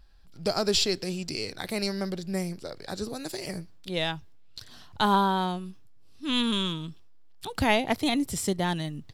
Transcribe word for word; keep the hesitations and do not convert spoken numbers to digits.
the other shit that he did. I can't even remember the names of it. I just wasn't a fan. Yeah. Um. Hmm. Okay. I think I need to sit down and